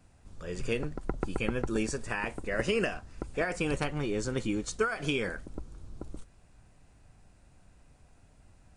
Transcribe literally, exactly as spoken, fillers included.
Blaziken, he can at least attack Giratina. Giratina technically isn't a huge threat here.